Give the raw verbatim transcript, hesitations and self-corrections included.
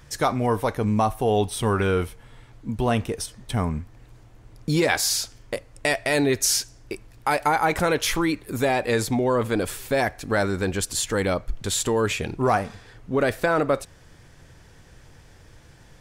It's got more of like a muffled sort of blanket tone. Yes, and it's I, I, I kind of treat that as more of an effect rather than just a straight up distortion. Right. What I found about